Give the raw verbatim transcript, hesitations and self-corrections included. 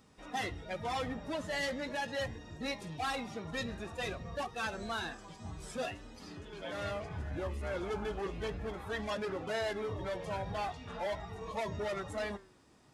Hey, and for all you pussy ass niggas out there, bitch, buy you some business to stay the fuck out of mine. Shut. Uh, you know what I'm saying? Little nigga with a big pen of free my nigga bag, you know what I'm talking about? Or fuck boy entertainment.